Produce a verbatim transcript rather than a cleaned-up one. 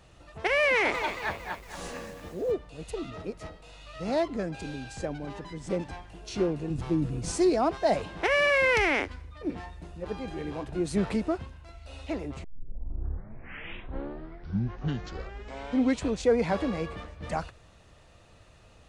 Oh, wait a minute. They're going to need someone to present Children's B B C, aren't they? Hmm. Never did really want to be a zookeeper. Hello, Peter. In which we'll show you how to make duck